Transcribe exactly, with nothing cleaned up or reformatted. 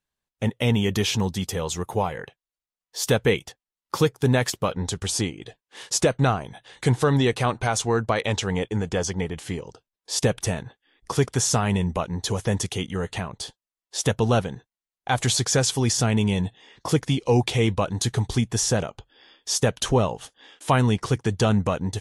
and any additional details required. Step eight. Click the Next button to proceed. Step nine. Confirm the account password by entering it in the designated field. Step ten. Click the Sign In button to authenticate your account. Step eleven. After successfully signing in, click the OK button to complete the setup. Step twelve. Finally, click the Done button to